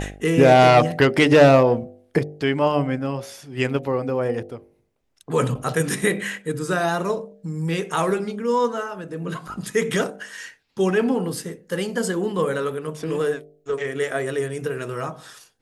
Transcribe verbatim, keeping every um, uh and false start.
Eh, Ya, tenía- creo que ya estoy más o menos viendo por dónde va a ir esto. Bueno, atente. Entonces agarro, me abro el microondas, metemos la manteca, ponemos, no sé, treinta segundos, era lo que no, no Sí. lo que le había leído en internet, ¿verdad?